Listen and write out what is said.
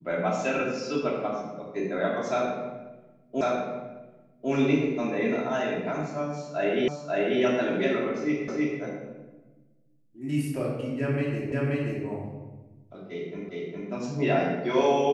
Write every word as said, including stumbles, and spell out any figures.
Pues va a ser súper fácil, porque te voy a pasar un, un link donde hay una A en Kansas, ahí, ahí ya te lo envié, lo recibiste. Listo, aquí ya me, ya me llegó. Ok, ok. Entonces, mira, yo